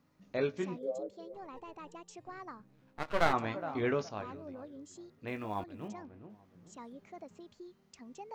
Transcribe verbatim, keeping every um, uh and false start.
ఎల్ఫిన్ అక్కడ ఆమె ఏడో సాయి. నేను ఆమెను